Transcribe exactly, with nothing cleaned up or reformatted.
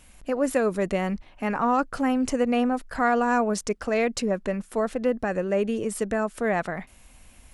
It was over then, and all claim to the name of Carlyle was declared to have been forfeited by the Lady Isabel forever.